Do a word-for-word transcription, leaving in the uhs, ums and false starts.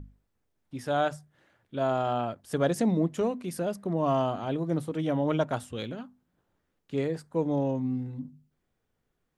Quizás la, se parece mucho, quizás como a, a algo que nosotros llamamos la cazuela, que es como, mm,